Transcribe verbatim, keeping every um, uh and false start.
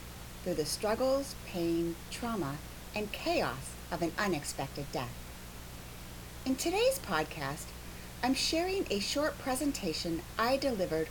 through the struggles, pain, trauma, and chaos of an unexpected death. In today's podcast, I'm sharing a short presentation I delivered